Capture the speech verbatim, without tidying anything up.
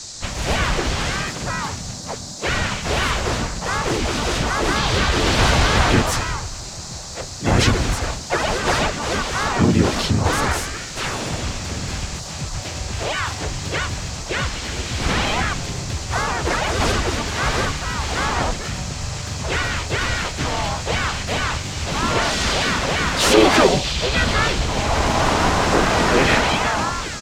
大丈夫ですか。無理を気ませず。そうか。